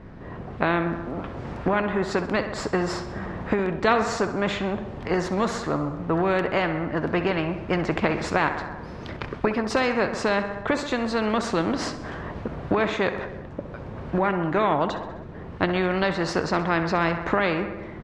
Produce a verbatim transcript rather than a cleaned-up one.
Um, one who submits is, who does submission is Muslim. The word M at the beginning indicates that. We can say that uh, Christians and Muslims worship one God, and you'll notice that sometimes I pray